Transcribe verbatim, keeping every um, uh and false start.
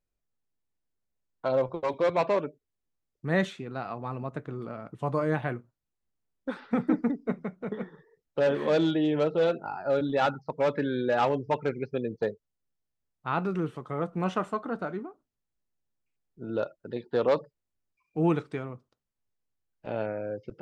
انا كنت كنت بعترض. ماشي، لا أو معلوماتك ال- الفضائية حلو. طيب قول لي مثلا، قول لي عدد فقرات العمود الفقري في جسم الانسان. عدد الفقرات اتناشر فقرة تقريبا. لا، دي اختيارات. قول اختيارات. آه